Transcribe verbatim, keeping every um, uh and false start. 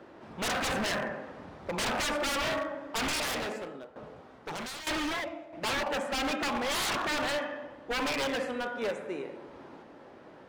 मरकज में, तो मरकज कौन है? अमीर अहले सुन्नत। तो हमारे लिए दावत इस्लामी का मेयार कौन है? वो अमीर अहले सुन्नत की हस्ती है।